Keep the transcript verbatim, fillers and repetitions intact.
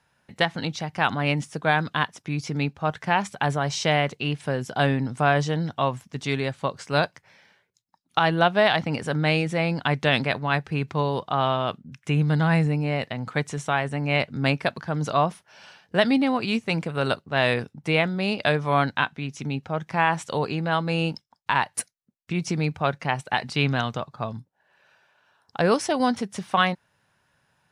Definitely check out my Instagram at Beauty Me Podcast, as I shared Aoife's own version of the Julia Fox look. I love it. I think it's amazing. I don't get why people are demonizing it and criticizing it. Makeup comes off. Let me know what you think of the look, though. D M me over on at Beauty Me Podcast or email me at beautymepodcast at gmail dot com. I also wanted to find